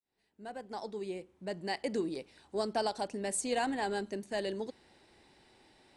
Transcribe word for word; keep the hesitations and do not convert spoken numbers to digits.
ما بدنا أضوية بدنا أدوية. وانطلقت المسيرة من أمام تمثال المغ